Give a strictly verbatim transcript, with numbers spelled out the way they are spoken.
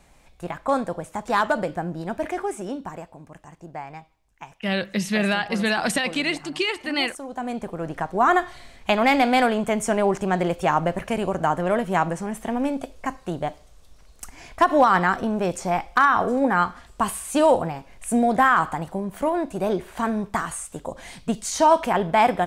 Ti racconto questa fiaba, bel bambino, perché così impari a comportarti bene. Ecco, claro, es verdad, es verdad. O sea, quieres, tú quieres tener... Non è assolutamente quello di Capuana e non è nemmeno l'intenzione ultima delle fiabe, perché ricordatevelo, le fiabe sono estremamente cattive. Capuana invece ha una passione smodata nei confronti del fantastico, di ciò che alberga